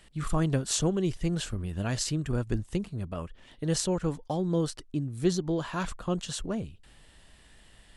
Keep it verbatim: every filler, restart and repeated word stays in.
You find out so many things for me that I seem to have been thinking about in a sort of almost invisible, half-conscious way.